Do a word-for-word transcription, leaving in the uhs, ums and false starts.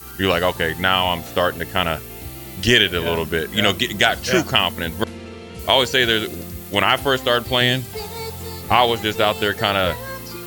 you're like, okay, now I'm starting to kind of get it a yeah. little bit. You yeah. know, get, got true yeah. confidence. I always say there's when I first started playing, I was just out there kind of